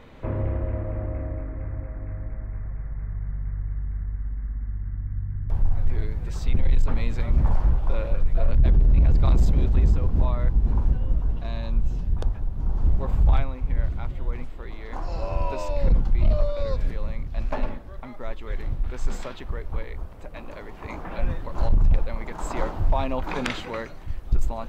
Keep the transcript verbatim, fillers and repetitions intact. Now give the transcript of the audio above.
Dude, the scenery is amazing. The, the everything has gone smoothly so far, and we're finally here after waiting for a year. This couldn't be a better feeling, and then I'm graduating. This is such a great way to end everything, and we're all together and we get to see our final finished work just launch.